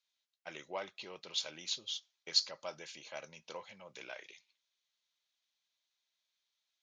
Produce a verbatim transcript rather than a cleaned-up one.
Al igual que otros alisos, es capaz de fijar nitrógeno del aire.